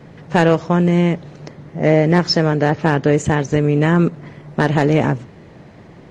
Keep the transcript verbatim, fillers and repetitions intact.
فراخوان نقش من در فردای سرزمینم مرحله اول.